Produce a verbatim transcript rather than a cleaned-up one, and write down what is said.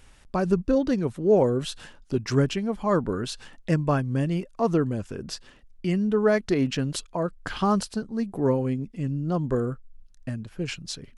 by the building of wharves, the dredging of harbors, and by many other methods. Indirect agents are constantly growing in number and efficiency.